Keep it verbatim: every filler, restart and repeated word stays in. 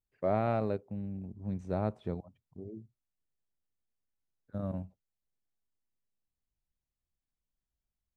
Fala com uns atos de alguma coisa. Não.